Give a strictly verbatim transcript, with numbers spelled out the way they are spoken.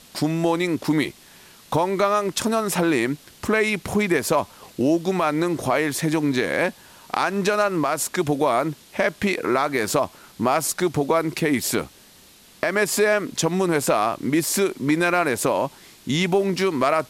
굿모닝 구미, 건강한 천연살림 플레이포이드에서 오구 맞는 과일 세정제, 안전한 마스크 보관 해피락에서 마스크 보관 케이스, 엠에스엠 전문회사 미스 미네랄에서 이봉주 마라톤